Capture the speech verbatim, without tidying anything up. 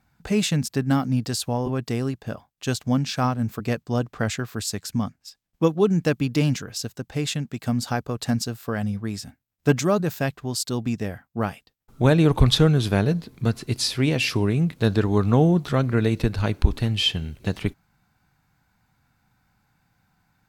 Patients did not need to swallow a daily pill, just one shot and forget blood pressure for six months. But wouldn't that be dangerous if the patient becomes hypotensive for any reason? The drug effect will still be there, right? Well, your concern is valid, but it's reassuring that there were no drug-related hypotension that required